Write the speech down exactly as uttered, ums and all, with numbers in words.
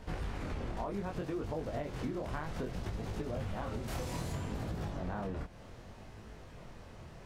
All you have to do is hold X. You don't have to do it now. And now he's